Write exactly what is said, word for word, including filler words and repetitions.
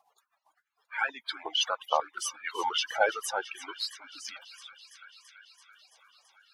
Heiligtum und Stadt waren bis in die römische Kaiserzeit genutzt und besiedelt.